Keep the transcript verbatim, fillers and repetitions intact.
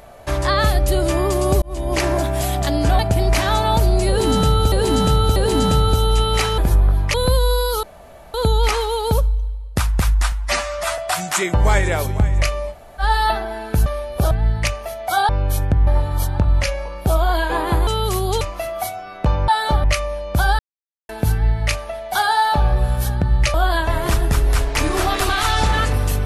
I do. I know I can count on you. Ooh, ooh. D J Whiteout.